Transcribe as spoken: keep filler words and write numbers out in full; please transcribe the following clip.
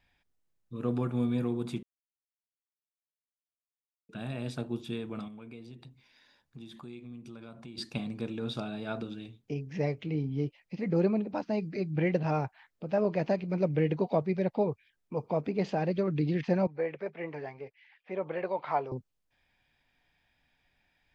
Robot में मैं robo है, ऐसा कुछ बनाऊंगा गैजेट जिसको एक मिनट लगाते ही स्कैन कर ले और सारा याद हो जाए। एग्जैक्टली exactly, ये इसलिए डोरेमोन के पास ना एक एक ब्रेड था. पता है वो क्या था कि मतलब ब्रेड को कॉपी पे रखो, वो कॉपी के सारे जो डिजिट्स है ना वो ब्रेड पे प्रिंट हो जाएंगे, फिर वो ब्रेड को खा लो.